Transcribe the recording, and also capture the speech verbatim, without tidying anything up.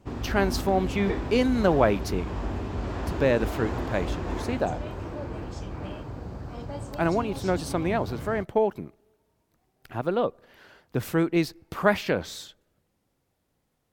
transformed you in the waiting to bear the fruit of patience. You see that? And I want you to notice something else. It's very important. Have a look. The fruit is precious.